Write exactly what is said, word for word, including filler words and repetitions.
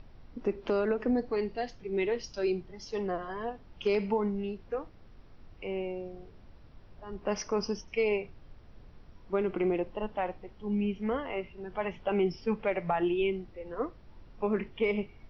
De todo lo que me cuentas, primero estoy impresionada, qué bonito, eh, tantas cosas que, bueno, primero tratarte tú misma, eso me parece también súper valiente, ¿no? Porque